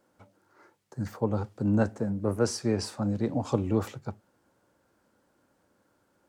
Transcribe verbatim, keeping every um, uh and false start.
ten volle benut en bewus wees van hierdie ongelooflike